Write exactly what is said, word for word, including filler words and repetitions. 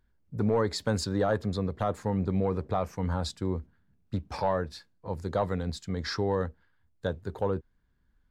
The more expensive the items on the platform, the more the platform has to be part of the governance to make sure that the quality